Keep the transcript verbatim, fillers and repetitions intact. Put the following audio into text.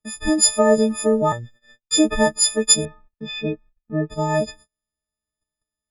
The pets fighting for one, the pets for two, the sheep replied.